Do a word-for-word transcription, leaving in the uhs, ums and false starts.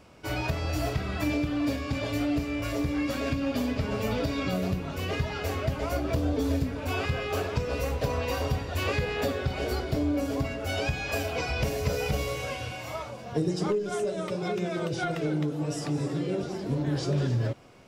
إذا تبغى نسأل تمام يا رشيد المسؤول الكبير من